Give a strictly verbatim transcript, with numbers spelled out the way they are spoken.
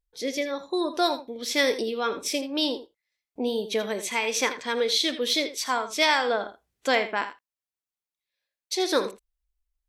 之间的互动不像以往亲密，你就会猜想他们是不是吵架了，对吧？这种